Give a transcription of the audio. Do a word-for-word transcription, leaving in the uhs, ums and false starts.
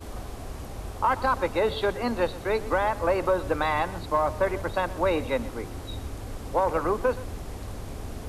Our topic is, should industry grant labor's demands for a thirty percent wage increase? Walter Rufus.